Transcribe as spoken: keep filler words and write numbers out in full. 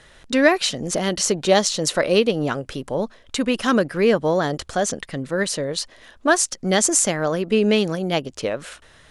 Directions and suggestions for aiding young people to become agreeable and pleasant conversers must necessarily be mainly negative.